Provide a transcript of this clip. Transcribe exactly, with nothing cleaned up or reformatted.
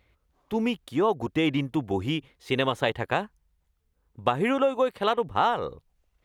তুমি কিয় গোটেই দিনটো বহি চিনেমা চাই থাকা? বাহিৰলৈ গৈ খেলাটো ভাল!